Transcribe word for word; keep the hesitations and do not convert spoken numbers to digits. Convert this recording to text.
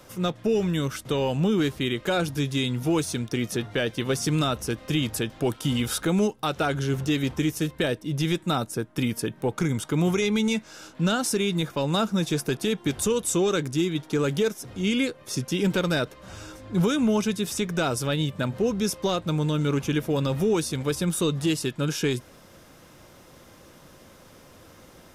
Напомню, что мы в эфире каждый день в восемь тридцать пять и восемнадцать тридцать по киевскому, а также в девять тридцать пять и девятнадцать тридцать по крымскому времени на средних волнах на частоте пятьсот сорок девять килогерц или в сети интернет. Вы можете всегда звонить нам по бесплатному номеру телефона восемь восемьсот десять ноль шесть